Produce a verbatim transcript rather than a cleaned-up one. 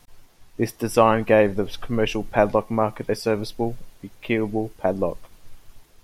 This design gave the commercial padlock market a serviceable, re-keyable padlock.